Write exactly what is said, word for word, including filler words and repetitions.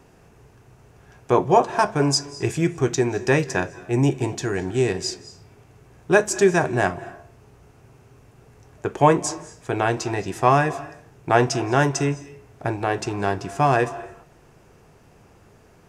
But what happens if you put in the data in the interim years? Let's do that now. The points for nineteen eighty-five, nineteen ninety and nineteen ninety-five